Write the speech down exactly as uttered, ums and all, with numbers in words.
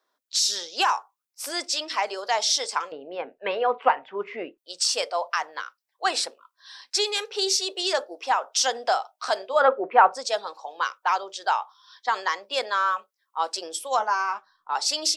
只要资金还留在市场里面，没有转出去，一切都安呐。为什么？今天 P C B 的股票真的很多的股票之前很红嘛，大家都知道，像南电啊、啊景硕啦、啊新兴